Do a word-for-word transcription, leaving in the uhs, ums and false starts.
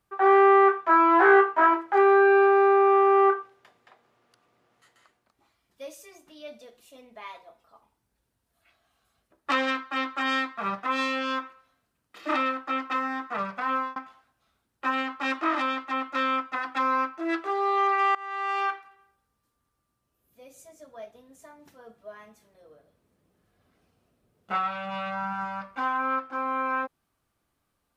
This is the Egyptian battle call. This is a wedding song for a brand new.